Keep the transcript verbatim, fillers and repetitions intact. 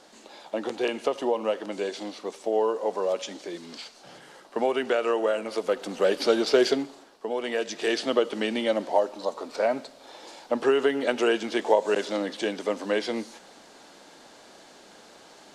and contains fifty-one recommendations with four overarching themes: promoting better awareness of victims' rights legislation, promoting education about the meaning and importance of consent, improving interagency cooperation and exchange of information,